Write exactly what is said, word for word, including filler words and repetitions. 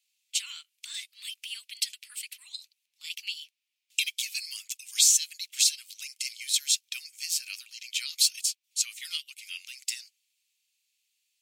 job, but might be open to the perfect role, like me. In a given month, over seventy percent of LinkedIn users don't visit other leading job sites. So if you're not looking on LinkedIn,